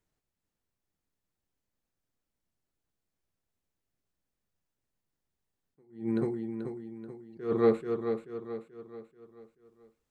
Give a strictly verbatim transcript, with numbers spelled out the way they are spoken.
Uy, no, uy, no, uy, no, uy, no. Qué horror, qué horror, qué horror, qué horror, qué horror, qué horror.